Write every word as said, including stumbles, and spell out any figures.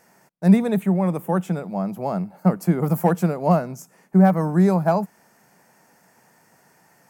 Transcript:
And even if you're one of the fortunate ones, one or two of the fortunate ones who have a real health